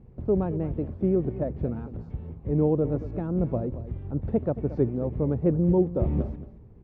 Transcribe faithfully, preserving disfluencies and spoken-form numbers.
Electromagnetic field detection apps in order to scan the bike and pick up the signal from a hidden motor.